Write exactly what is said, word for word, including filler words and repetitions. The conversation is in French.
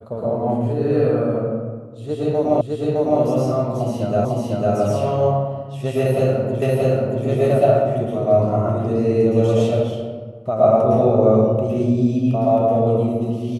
D'accord. Donc, je vais, euh, je vais prendre, je vais prendre ça en considération. Je vais faire, je vais faire, je vais faire plutôt pardon, un peu des, des recherches par rapport au pays, par rapport au niveau de vie.